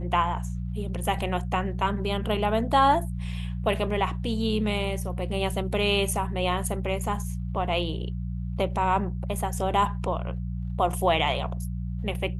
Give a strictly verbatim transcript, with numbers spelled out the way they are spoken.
reglamentadas. Hay empresas que no están tan bien reglamentadas. Por ejemplo, las pymes o pequeñas empresas, medianas empresas, por ahí te pagan esas horas por, por fuera, digamos. En efectivo.